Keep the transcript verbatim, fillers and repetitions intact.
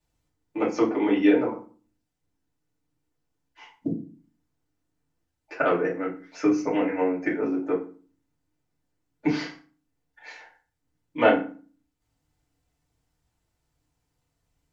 Uma pessoa com uma hiena? Tá bem, mas pessoas são um animal mentiroso, então. Mano,